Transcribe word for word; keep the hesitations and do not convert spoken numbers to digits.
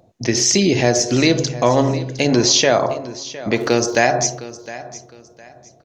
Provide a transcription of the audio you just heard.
The sea has lived on in the shell because that